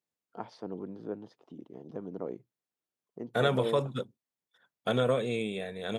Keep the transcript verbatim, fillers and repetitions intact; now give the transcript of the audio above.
أحسن وبالنسبة لناس كتير يعني، ده من رأيي، أنت أنا إيه رأيك؟ بافضّل أنا رأيي يعني أنا